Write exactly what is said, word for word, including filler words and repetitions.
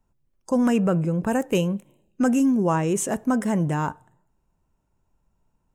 Kung may bagyong parating, maging wise at maghanda.